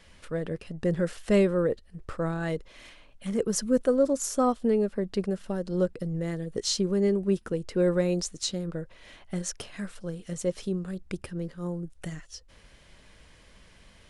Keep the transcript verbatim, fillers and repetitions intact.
Frederick had been her favorite and pride, and it was with a little softening of her dignified look and manner that she went in weekly to arrange the chamber as carefully as if he might be coming home that